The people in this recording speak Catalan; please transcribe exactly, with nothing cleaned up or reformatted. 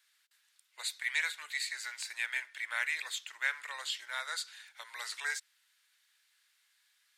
Les primeres notícies d'ensenyament primari les trobem relacionades amb l'Església